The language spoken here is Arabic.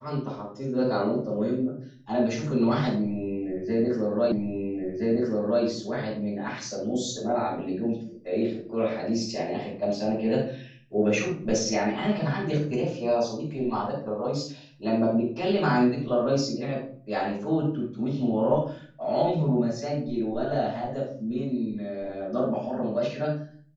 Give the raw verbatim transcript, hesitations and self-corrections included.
أنت حطيت لك على نقطة مهمة. أنا بشوف إن واحد من زي ديكلان رايس من زي ديكلان رايس واحد من أحسن نص ملعب اللي جم في تاريخ الكرة الحديث، يعني آخر كام سنة كده. وبشوف بس يعني أنا كان عندي اختلاف يا صديقي مع ديكلان رايس. لما بنتكلم عن ديكلان رايس لعب يعني فوق ال ثلاثمائة مباراة، عمره ما سجل ولا هدف من آه، ضربة حرة مباشرة.